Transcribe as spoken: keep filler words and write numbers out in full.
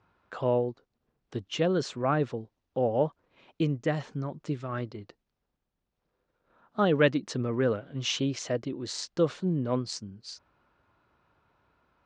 called The Jealous Rival, or In Death Not Divided. I read it to Marilla and she said it was stuff and nonsense.